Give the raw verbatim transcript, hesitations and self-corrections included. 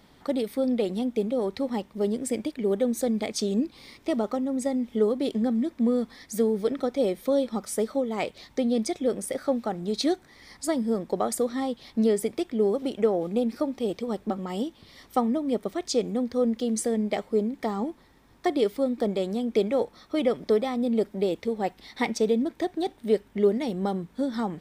Các địa phương đẩy nhanh tiến độ thu hoạch với những diện tích lúa đông xuân đã chín. Theo bà con nông dân, lúa bị ngâm nước mưa dù vẫn có thể phơi hoặc sấy khô lại, tuy nhiên chất lượng sẽ không còn như trước. Do ảnh hưởng của bão số hai, nhiều diện tích lúa bị đổ nên không thể thu hoạch bằng máy. Phòng Nông nghiệp và Phát triển Nông thôn Kim Sơn đã khuyến cáo các địa phương cần đẩy nhanh tiến độ, huy động tối đa nhân lực để thu hoạch, hạn chế đến mức thấp nhất việc lúa nảy mầm, hư hỏng